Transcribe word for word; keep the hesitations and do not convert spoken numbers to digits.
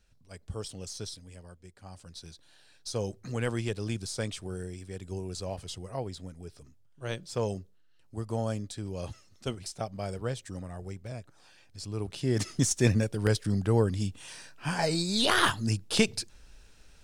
like personal assistant. We have our big conferences. So whenever he had to leave the sanctuary, if he had to go to his office, or what, I always went with him. Right. So we're going to, uh, we stopped by the restroom on our way back. This little kid is standing at the restroom door, and he, hi-ya, and he kicked